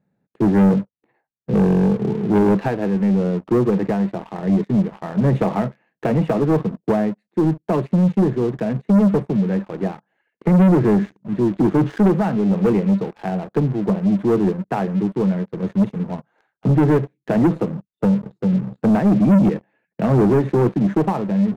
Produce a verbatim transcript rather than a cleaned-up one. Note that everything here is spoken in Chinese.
这个呃我我太太的那个哥哥他家的小孩也是女孩，那小孩感觉小的时候很乖，就是到青春期的时候感觉天天和父母在吵架，天天就是就有时候吃个饭就冷着脸就走开了，真不管一桌子人大人都坐那儿怎么什么情况，他们就是感觉很很很很难以理解，然后有些时候自己说话的感觉